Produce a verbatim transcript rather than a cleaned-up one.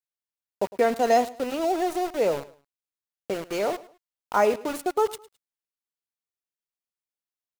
Porque antialérgico nenhum resolveu. Entendeu? Aí, por isso que eu tô te